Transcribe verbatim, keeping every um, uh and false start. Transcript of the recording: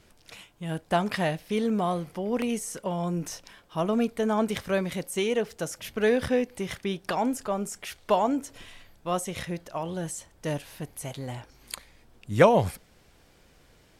Ja, danke vielmals, Boris, und hallo miteinander. Ich freue mich jetzt sehr auf das Gespräch heute. Ich bin ganz, ganz gespannt, was ich heute alles erzählen darf. Ja,